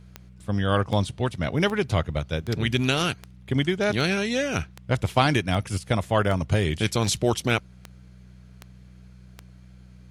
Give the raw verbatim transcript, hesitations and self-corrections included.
from your article on SportsMat. We never did talk about that, did we? We did not. Can we do that? Yeah, yeah. I have to find it now because it's kind of far down the page. It's on SportsMat.